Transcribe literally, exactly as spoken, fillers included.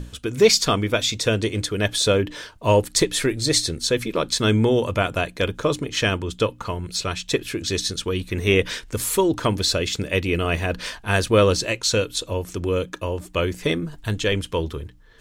But this time we've actually turned it into an episode of Tips for Existence. So if you'd like to know more about that, go to cosmicshambles.com slash tips for existence, where you can hear the full conversation that Eddie and I had, as well as excerpts of the work of both him and James Baldwin.